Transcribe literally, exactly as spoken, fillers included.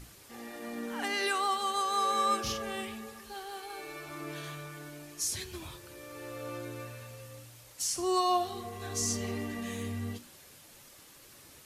Алешенька, сынок, словно сын.